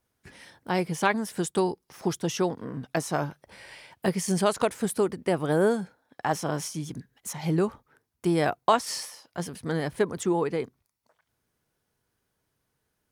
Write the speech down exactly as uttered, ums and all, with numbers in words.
Nej, jeg kan sagtens forstå frustrationen. Altså, og jeg kan sådan også godt forstå det der vrede. Altså at sige, altså hallo, det er os. Altså hvis man er femogtyve år i dag.